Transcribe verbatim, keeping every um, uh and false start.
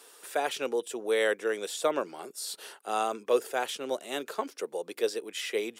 fashionable to wear during the summer months, um, both fashionable and comfortable, because it would shade